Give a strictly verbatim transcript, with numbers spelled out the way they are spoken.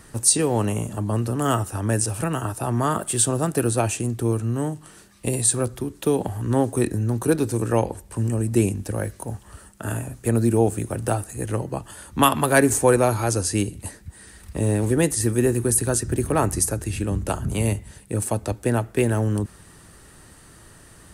L'azione abbandonata, mezza franata, ma ci sono tante rosacee intorno e soprattutto non, que- non credo troverò prugnoli dentro, ecco, eh, pieno di rovi, guardate che roba, ma magari fuori dalla casa sì. Eh, ovviamente se vedete queste case pericolanti stateci lontani, eh. Io ho fatto appena appena uno